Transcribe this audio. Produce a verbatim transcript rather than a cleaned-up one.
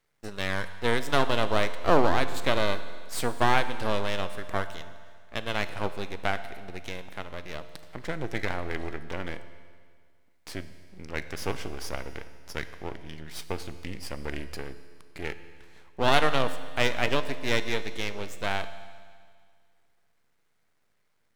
in there, there is an element of like, oh, well, I just gotta survive until I land on free parking, and then I can hopefully get back into the game kind of idea. I'm trying to think of how they would have done it to, like, the socialist side of it. It's like, well, you're supposed to beat somebody to get... Well, I don't know if... I, I don't think the idea of the game was that